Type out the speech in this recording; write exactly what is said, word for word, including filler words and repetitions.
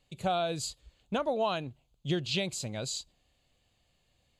because, number one, you're jinxing us.